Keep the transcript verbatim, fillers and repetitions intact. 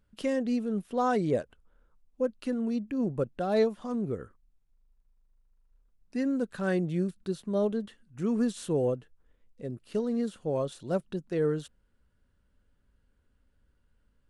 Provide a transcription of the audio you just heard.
We can't even fly yet. What can we do but die of hunger?" Then the kind youth dismounted, drew his sword, and killing his horse, left it there as